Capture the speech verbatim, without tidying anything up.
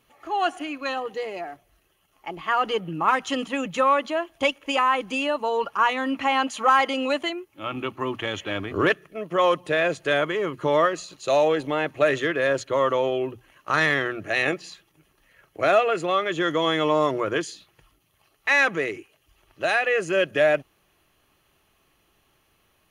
Of course he will, dear. And how did marching through Georgia take the idea of old Iron Pants riding with him? Under protest, Abby. Written protest, Abby, of course. It's always my pleasure to escort old Iron Pants. Well, as long as you're going along with us. Abby, that is a dead...